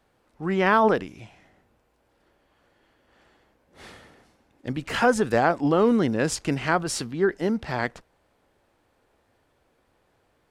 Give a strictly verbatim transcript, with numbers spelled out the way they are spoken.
reality. And because of that, loneliness can have a severe impact